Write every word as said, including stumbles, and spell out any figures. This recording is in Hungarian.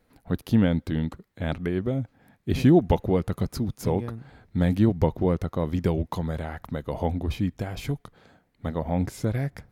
hogy kimentünk Erdélybe, és jobbak voltak a cuccok, igen. meg jobbak voltak a videókamerák, meg a hangosítások, meg a hangszerek,